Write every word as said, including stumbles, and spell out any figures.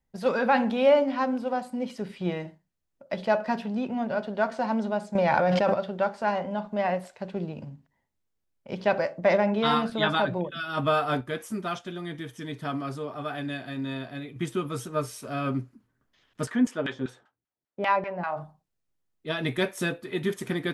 So Evangelien haben sowas nicht so viel. Ich glaube, Katholiken und Orthodoxe haben sowas mehr, aber ich glaube, Orthodoxe halt noch mehr als Katholiken. Ich glaube, bei Evangelien ist Ah, ja, sowas aber, verboten. aber äh, Götzendarstellungen dürft ihr nicht haben. Also, aber eine, eine, eine bist du was, was, ähm, was Künstlerisches? Ja, genau. Ja, eine Götze, ihr dürft ja keine